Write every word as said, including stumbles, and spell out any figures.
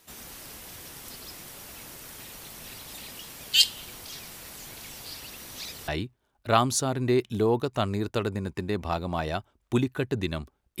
റാംസാറിന്റെ ലോക തണ്ണീർത്തട ദിനത്തിന്റെ ഭാഗമായ പുലിക്കട്ട് ദിനം